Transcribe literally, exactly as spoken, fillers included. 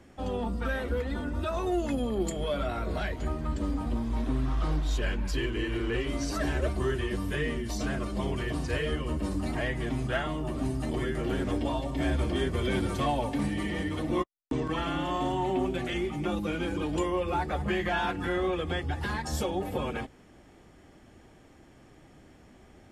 Oh, baby, you know what I like. Chantilly lace and a pretty face and a ponytail hanging down, wiggling a walk and a wiggling a talk. The world around, ain't nothing in the world like a big-eyed girl to make me act so funny.